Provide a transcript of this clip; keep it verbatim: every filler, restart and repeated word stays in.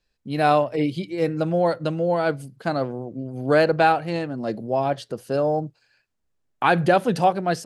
You know, he and the more the more I've kind of read about him and like watched the film, I've definitely talked myself